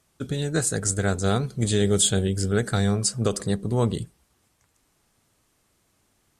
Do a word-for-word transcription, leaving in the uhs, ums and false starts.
Skrzypienie desek zdradza, gdzie jego trzewik, zwlekając, dotknie podłogi.